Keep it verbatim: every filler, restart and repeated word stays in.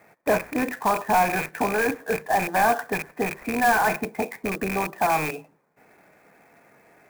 Das Südportal des Tunnels ist ein Werk des Tessiner Architekten Bilotami.